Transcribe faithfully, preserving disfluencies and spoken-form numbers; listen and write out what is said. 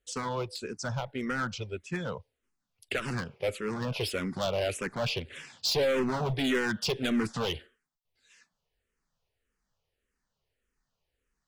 So it's it's a happy marriage of the two. Got it. That's really interesting. I'm glad I asked that question. So what would be your tip number three?